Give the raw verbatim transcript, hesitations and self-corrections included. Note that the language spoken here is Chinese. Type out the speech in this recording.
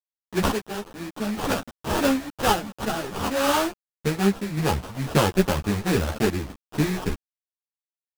人类高值专项，生产产销。本公司以往之绩效不保证未来获利。其实